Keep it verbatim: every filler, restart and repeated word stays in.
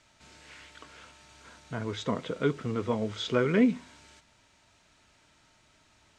Now we'll start to open the valve slowly.